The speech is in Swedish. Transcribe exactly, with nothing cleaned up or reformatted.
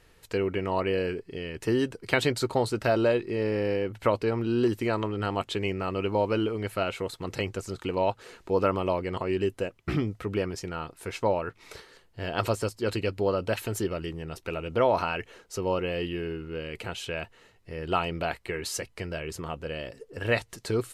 efter ordinarie eh, tid. Kanske inte så konstigt heller. Eh, vi pratade ju om, lite grann om den här matchen innan och det var väl ungefär så som man tänkte att den skulle vara. Båda de här lagen har ju lite problem med sina försvar. Eh, även fast jag, jag tycker att båda defensiva linjerna spelade bra här, så var det ju eh, kanske linebackers secondary som hade det rätt tufft.